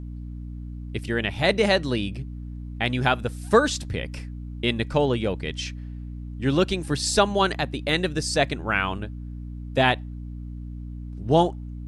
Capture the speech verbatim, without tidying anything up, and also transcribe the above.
if you're in a head-to-head league and you have the first pick in Nikola Jokic, you're looking for someone at the end of the second round that won't